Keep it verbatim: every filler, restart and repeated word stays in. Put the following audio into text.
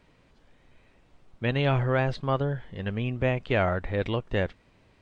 Many a harassed mother in a mean backyard had looked at